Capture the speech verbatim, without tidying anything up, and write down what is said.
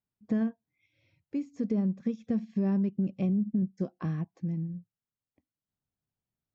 bis zu deren trichterförmigen Enden zu atmen.